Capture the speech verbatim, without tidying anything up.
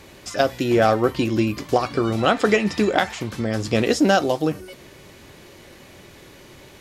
at the uh, Rookie League locker room, and I'm forgetting to do action commands again. Isn't that lovely?